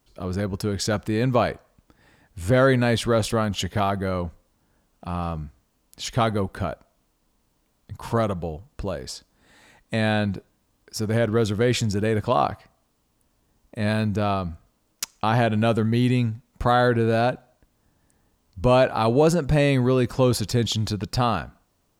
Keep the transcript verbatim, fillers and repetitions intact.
I was able to accept the invite. Very nice restaurant in Chicago. Um, Chicago Cut. Incredible place. And so they had reservations at eight o'clock. And um, I had another meeting prior to that. But I wasn't paying really close attention to the time.